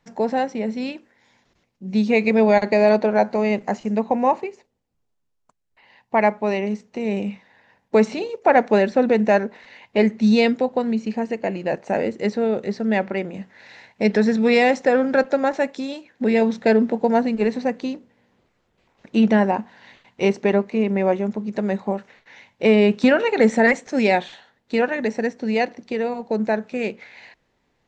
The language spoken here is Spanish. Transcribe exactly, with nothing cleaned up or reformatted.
cosas y así. Dije que me voy a quedar otro rato en- haciendo home office para poder, este, pues sí, para poder solventar el tiempo con mis hijas de calidad, ¿sabes? Eso, eso me apremia. Entonces voy a estar un rato más aquí, voy a buscar un poco más de ingresos aquí y nada, espero que me vaya un poquito mejor. Eh, quiero regresar a estudiar, quiero regresar a estudiar, te quiero contar que